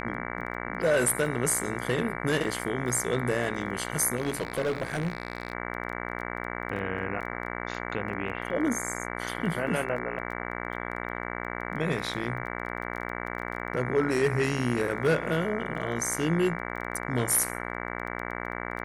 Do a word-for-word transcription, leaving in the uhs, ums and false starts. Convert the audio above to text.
لا استنى بس، خلينا نتناقش في ام السؤال ده، يعني مش حاسس ان هو بيفكرك بحاجه آه لا، مش فكرني بيه. خالص؟ لا لا لا لا لا. ماشي. طب قول لي ايه هي بقى عاصمة مصر؟